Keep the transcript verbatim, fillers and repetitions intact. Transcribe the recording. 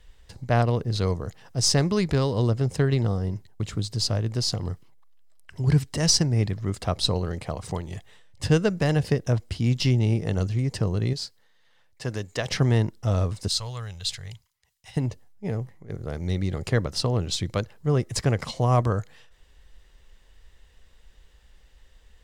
battle is over. Assembly Bill eleven thirty-nine, which was decided this summer, would have decimated rooftop solar in California to the benefit of P G and E and other utilities, to the detriment of the solar industry. And, you know, maybe you don't care about the solar industry, but really it's going to clobber